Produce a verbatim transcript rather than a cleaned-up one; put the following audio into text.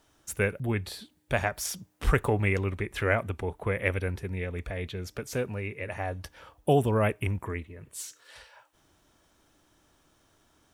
that would perhaps prickle me a little bit throughout the book were evident in the early pages, but certainly it had all the right ingredients.